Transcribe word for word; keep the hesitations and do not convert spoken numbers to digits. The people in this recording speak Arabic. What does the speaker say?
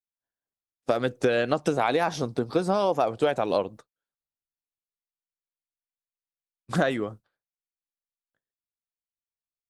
فقامت نطت عليها عشان تنقذها، فقامت وقعت على الأرض. أيوه.